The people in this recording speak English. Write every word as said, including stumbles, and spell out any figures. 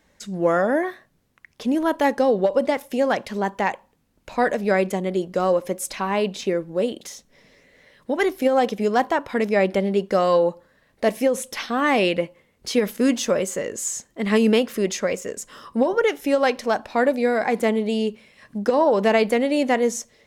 were, can you let that go? What would that feel like to let that part of your identity go if it's tied to your weight? What would it feel like if you let that part of your identity go that feels tied to your food choices and how you make food choices? What would it feel like to let part of your identity go, that identity that is